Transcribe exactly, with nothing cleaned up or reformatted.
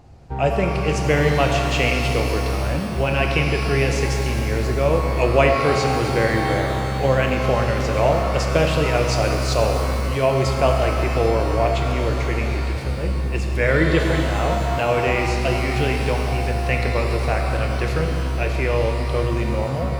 I think it's very much changed over time. When I came to Korea sixteen years ago, a white person was very rare, or any foreigners at all, especially outside of Seoul. You always felt like people were watching you or treating you differently. It's very different now. Nowadays, I usually don't even think about the fact that I'm different. I feel totally normal.